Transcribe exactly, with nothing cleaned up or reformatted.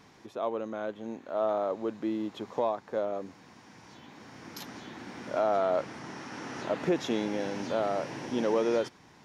I would imagine, uh, would be to clock um, uh, uh, pitching and, uh, you know, whether that's